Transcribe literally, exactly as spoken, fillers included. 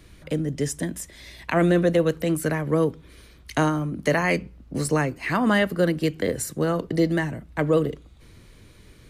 in the distance. I remember there were things that I wrote um, that I was like, how am I ever going to get this? Well, it didn't matter. I wrote it.